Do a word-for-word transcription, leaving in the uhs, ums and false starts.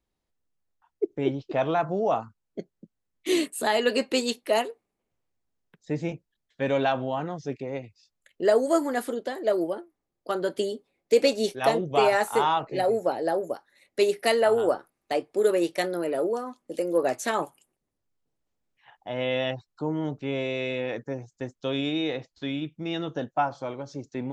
Pellizcar la púa. ¿Sabes lo que es pellizcar? Sí, sí, pero la púa no sé qué es. La uva es una fruta, la uva. Cuando a ti te La pellizcan, te uva. hacen Ah, ok, la ok. uva, la uva. Pellizcar la Ajá. uva. ¿Estáis puro pellizcándome la uva? Te tengo cachado. Es como que te, te estoy, estoy midiéndote el paso, algo así. Estoy